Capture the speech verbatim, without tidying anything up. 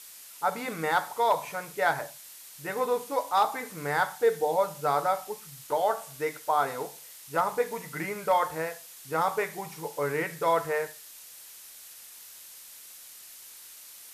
अब ये मैप का ऑप्शन क्या है, देखो दोस्तों आप इस मैप पे बहुत ज़्यादा कुछ डॉट्स देख पा रहे हो, जहाँ पे कुछ ग्रीन डॉट है, जहाँ पे कुछ रेड डॉट है,